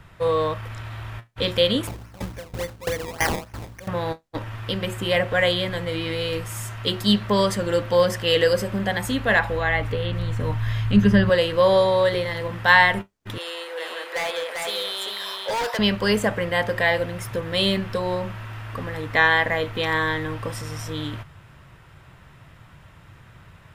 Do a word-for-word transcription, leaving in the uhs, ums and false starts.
el tenis. Entonces podría como investigar por ahí en donde vives equipos o grupos que luego se juntan así para jugar al tenis o incluso al voleibol en algún parque o en alguna playa y así. O también puedes aprender a tocar algún instrumento como la guitarra, el piano, cosas así.